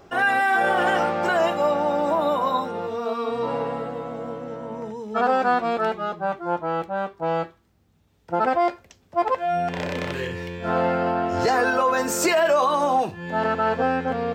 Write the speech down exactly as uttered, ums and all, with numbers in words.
Ya lo vencieron